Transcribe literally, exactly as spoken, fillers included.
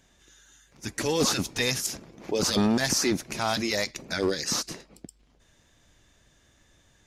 The cause of death was a massive cardiac arrest.